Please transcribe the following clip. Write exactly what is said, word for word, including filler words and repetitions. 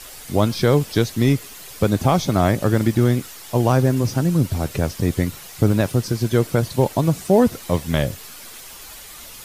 one show, just me. But Natasha and I are going to be doing a live Endless Honeymoon podcast taping for the Netflix Is a Joke Festival on the fourth of May.